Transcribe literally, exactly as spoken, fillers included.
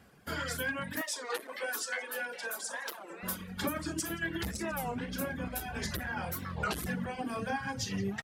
Stand on kitchen with the best second out of sound. Come to the sound, the drug of that is crowd. Nothing wrong, I'll lie to you.